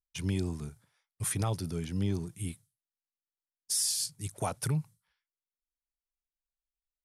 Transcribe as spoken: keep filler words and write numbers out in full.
dois mil, no final de dois mil e quatro,